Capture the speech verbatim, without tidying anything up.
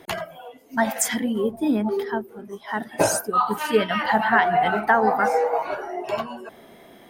Mae tri dyn cafodd eu harestio bydd llun yn parhau yn y ddalfa.